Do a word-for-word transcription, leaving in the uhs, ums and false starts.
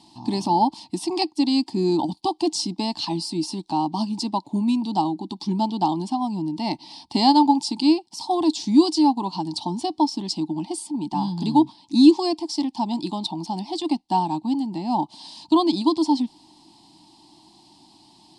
그래서 승객들이 그 어떻게 집에 갈 수 있을까 막 이제 막 고민도 나오고 또 불만도 나오는 상황이었는데 대한항공 측이 서울의 주요 지역으로 가는 전세 버스를 제공을 했습니다. 음. 그리고 이후에 택시를 타면 이건 정산을 해주겠다라고 했는데요. 그런데 이것도 사실